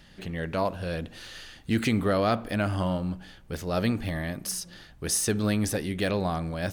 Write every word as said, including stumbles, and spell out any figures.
In your adulthood, you can grow up in a home with loving parents, with siblings that you get along with,